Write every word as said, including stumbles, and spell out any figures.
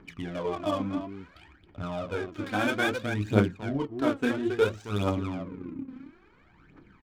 spielen. Aber ähm, ja, für kleine Bands finde ich es halt gut tatsächlich, dass ähm,